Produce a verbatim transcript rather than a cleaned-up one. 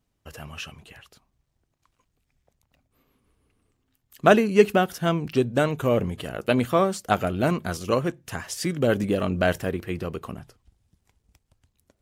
و تماشا میکرد. ولی یک وقت هم جداً کار میکرد و میخواست اقلاً از راه تحصیل بر دیگران برتری پیدا بکند.